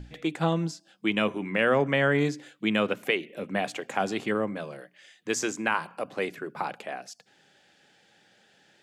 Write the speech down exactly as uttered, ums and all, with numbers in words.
becomes. We know who Meryl marries. We know the fate of Master Kazuhiro Miller. This is not a playthrough podcast.